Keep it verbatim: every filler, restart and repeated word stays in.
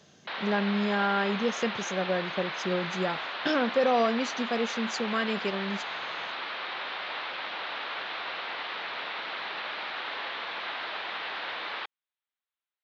La mia idea è sempre stata quella di fare psicologia, però invece di fare scienze umane che erano dis